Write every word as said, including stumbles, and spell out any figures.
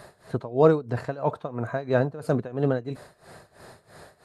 تطوّري وتدخّلي أكتر من حاجة، يعني أنتِ مثلًا بتعملي مناديل